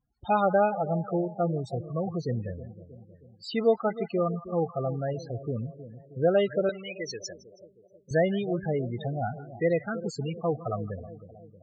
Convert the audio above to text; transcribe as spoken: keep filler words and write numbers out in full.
फाहादा आगानखौ गावनि सायख'नायाव होजेनदों। शिव कार्तिकेयन फाव खालामनाय सावथुन वेलाइकरननि गेजेरजों, जायनि उल्थायै बिथाङा बेरेखा गोसोनि फाव खालामदों।